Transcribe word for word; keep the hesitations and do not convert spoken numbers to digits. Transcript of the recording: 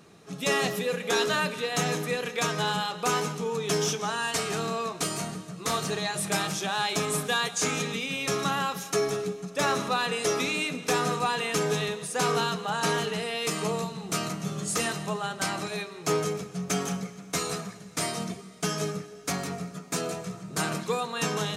Gdzie firgana, gdzie firgana, банкуют шмалью, моцаря схача и стачили мав. Там валит дым, там валит дым, салам алейкум, всем плановым. Наркомы мы